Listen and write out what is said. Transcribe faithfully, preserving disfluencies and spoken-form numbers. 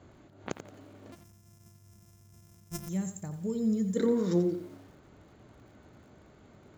я с тобой не дружу